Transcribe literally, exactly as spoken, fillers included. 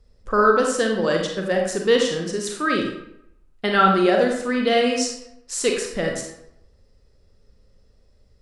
Per assemblage of exhibitions is free, and on the other three days, sixpence.